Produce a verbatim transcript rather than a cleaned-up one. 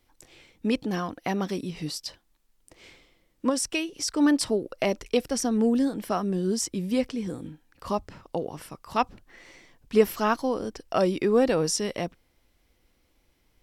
Mit navn er Marie Høst. Måske skulle man tro, at eftersom muligheden for at mødes i virkeligheden, krop over for krop, bliver frarådet og i øvrigt også er